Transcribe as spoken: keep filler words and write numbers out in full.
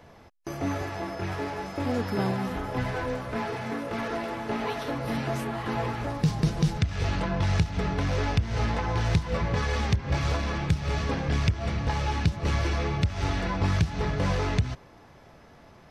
Look, Mom. I can fix that.